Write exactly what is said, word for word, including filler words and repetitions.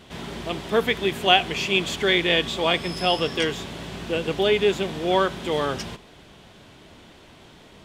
a perfectly flat machine straight edge, so I can tell that there's the, the blade isn't warped or